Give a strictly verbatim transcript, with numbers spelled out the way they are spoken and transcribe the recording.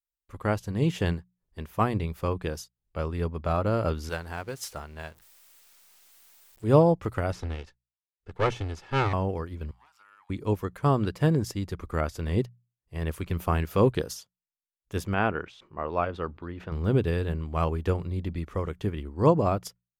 Procrastination and Finding Focus by Leo Babauta of Zen Habits dot net. We all procrastinate. The question is how, or even whether, we overcome the tendency to procrastinate and if we can find focus. This matters. Our lives are brief and limited, and while we don't need to be productivity robots,